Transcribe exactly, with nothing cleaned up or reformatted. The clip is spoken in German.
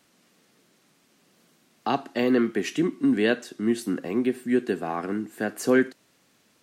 Ab einem bestimmten Wert müssen eingeführte Waren verzollt